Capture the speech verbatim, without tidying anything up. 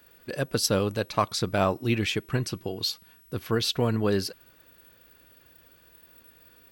episode that talks about leadership principles. The first one was